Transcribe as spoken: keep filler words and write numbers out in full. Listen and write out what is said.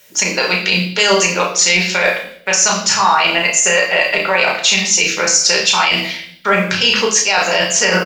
something that we've been building up to for, for some time, and it's a, a great opportunity for us to try and bring people together to